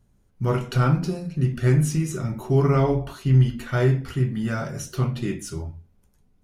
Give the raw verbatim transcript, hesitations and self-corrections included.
Mortante, li pensis ankoraŭ pri mi kaj pri mia estonteco.